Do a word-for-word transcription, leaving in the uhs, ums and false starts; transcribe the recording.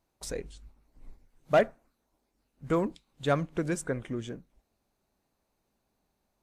oxides. But don't jump to this conclusion.